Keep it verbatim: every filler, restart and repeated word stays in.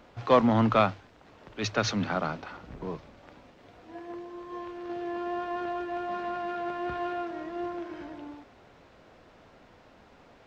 और मोहन का रिश्ता समझा रहा था। वो